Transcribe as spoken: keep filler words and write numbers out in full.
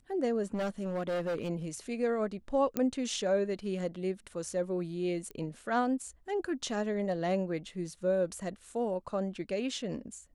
and there was nothing whatever in his figure or deportment to show that he had lived for several years in France and could chatter in a language whose verbs had four conjugations.